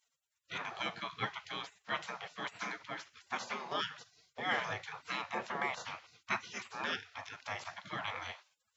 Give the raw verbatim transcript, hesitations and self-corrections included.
Data local articles written before Singapore's official launch rarely contain information that is not adapted accordingly.